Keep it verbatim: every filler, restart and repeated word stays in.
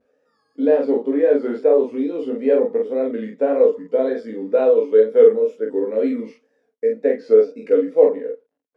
Las autoridades de Estados Unidos enviaron personal militar a hospitales inundados de enfermos de coronavirus en Texas y California.